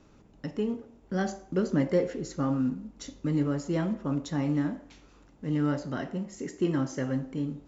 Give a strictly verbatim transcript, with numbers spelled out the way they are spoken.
I think last because my dad is from Ch~ when he was young from China when he was about I think sixteen or seventeen